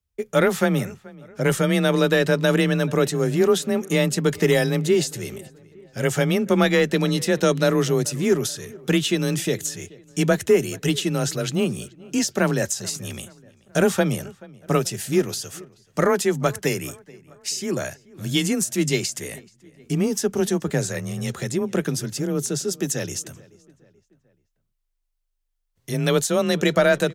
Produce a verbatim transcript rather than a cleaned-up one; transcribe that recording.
Рафамин. Рафамин обладает одновременным противовирусным и антибактериальным действиями. Рафамин помогает иммунитету обнаруживать вирусы, причину инфекции, и бактерии, причину осложнений, и справляться с ними. Рафамин. Против вирусов, против бактерий. Сила в единстве действия. Имеются противопоказания, необходимо проконсультироваться со специалистом. Инновационный препарат от